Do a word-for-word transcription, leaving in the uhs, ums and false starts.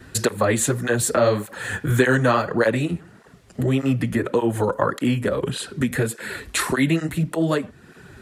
divisiveness of they're not ready. We need to get over our egos, because treating people like